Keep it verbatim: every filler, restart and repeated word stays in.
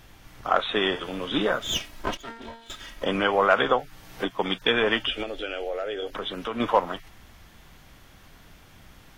hace unos días. En Nuevo Laredo, el Comité de Derechos Humanos de Nuevo Laredo presentó un informe